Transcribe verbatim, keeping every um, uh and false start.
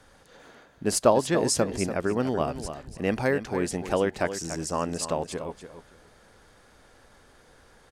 Nostalgia is something everyone loves, and Empire Toys in Keller, Texas is on Nostalgia.